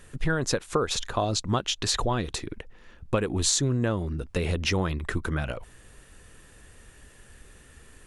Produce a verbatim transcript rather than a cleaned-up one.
appearance at first caused much disquietude, but it was soon known that they had joined Cucumetto.